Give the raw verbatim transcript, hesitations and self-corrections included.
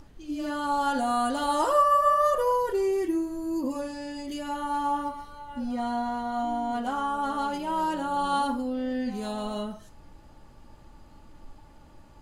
Ja la la du di du hul ja ja la ja la hul ja.